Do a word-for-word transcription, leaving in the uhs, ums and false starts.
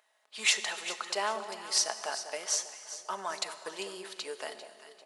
You should have looked down when you said that, Bess. I might have believed you then.